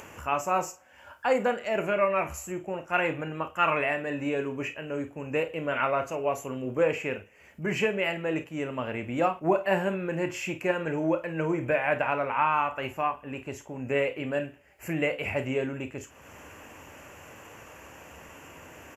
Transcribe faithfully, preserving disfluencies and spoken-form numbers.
خصاص. ايضا ايرفي رونار خصو يكون قريب من مقر العمل ديالو باش انه يكون دائما على تواصل مباشر بالجامعه الملكيه المغربيه. واهم من هذا الشيء كامل هو انه يبعد على العاطفه اللي كتكون دائما في اللائحه ديالو اللي كتكون